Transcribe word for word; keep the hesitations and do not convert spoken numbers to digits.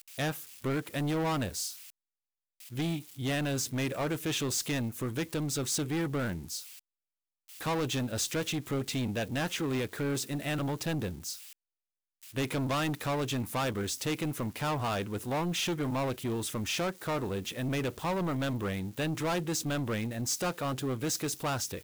F. Burke and Ioannis. V. Yanez made artificial skin for victims of severe burns. Collagen, a stretchy protein that naturally occurs in animal tendons. They combined collagen fibers taken from cowhide with long sugar molecules from shark cartilage and made a polymer membrane, then dried this membrane and stuck onto a viscous plastic.